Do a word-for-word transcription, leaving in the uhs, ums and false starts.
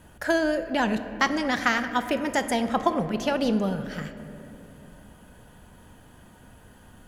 คือเดี๋ยวแป๊บนึงนะคะออฟฟิศมันจะเจ๊งเพราะพวกหนูไปเที่ยวดีมเวิร์ค่ะ